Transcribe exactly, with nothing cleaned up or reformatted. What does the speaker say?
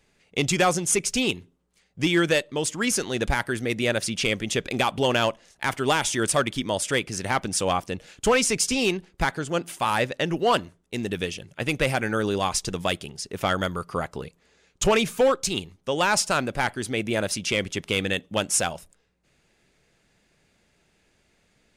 In two thousand sixteen, the year that most recently the Packers made the N F C Championship and got blown out after last year. It's hard to keep them all straight because it happens so often. twenty sixteen, Packers went five and one in the division. I think they had an early loss to the Vikings, if I remember correctly. twenty fourteen, the last time the Packers made the N F C Championship game and it went south.